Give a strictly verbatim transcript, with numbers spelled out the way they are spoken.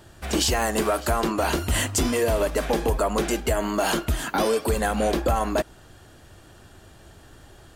Tishani bakamba, timiwa watapopoka mutitamba, awe kwena mopamba.